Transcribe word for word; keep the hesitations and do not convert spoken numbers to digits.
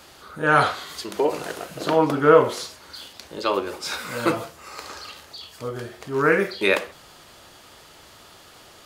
Yeah. It's important, I think. It's all the girls. It's all the girls. Yeah. Okay, you ready? Yeah.